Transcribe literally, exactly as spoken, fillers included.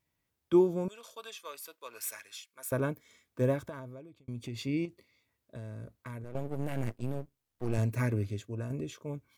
دومی رو خودش وایساد بالا سرش. مثلا درخت اولو که میکشید اردلان گفت نه نه اینو بلندتر بکش، بلندش کن.